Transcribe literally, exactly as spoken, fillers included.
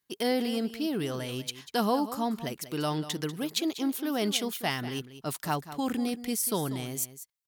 the early imperial age, the whole complex belonged to the rich and influential family of Calpurni Pisones,